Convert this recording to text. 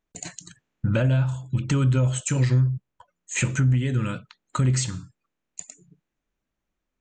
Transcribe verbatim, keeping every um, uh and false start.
Ballard ou Théodore Sturgeon furent publiés dans la collection.